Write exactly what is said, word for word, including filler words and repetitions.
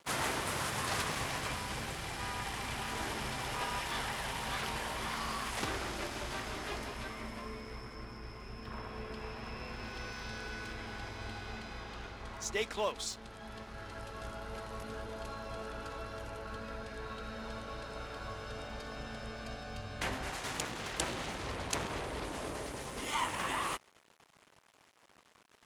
Stay close.